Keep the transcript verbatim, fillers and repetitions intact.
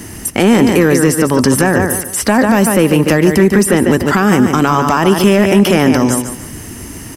and irresistible desserts. Start by saving thirty-three percent with Prime on all body care and candles.